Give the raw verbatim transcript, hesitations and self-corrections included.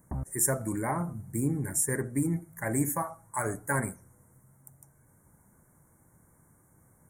es Abdullah bin Nasser bin Khalifa Al Thani.